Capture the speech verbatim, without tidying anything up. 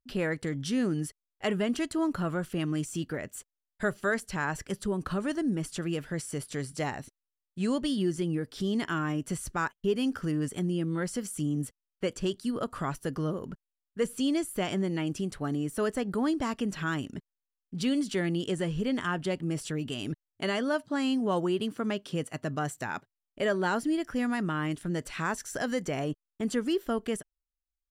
Character Junes adventure to uncover family secrets. Her first task is to uncover the mystery of her sister's death. You will be using your keen eye to spot hidden clues in the immersive scenes that take you across the globe. The scene is set in the nineteen twenties, so it's like going back in time. June's Journey is a hidden object mystery game, and I love playing while waiting for my kids at the bus stop. It allows me to clear my mind from the tasks of the day and to refocus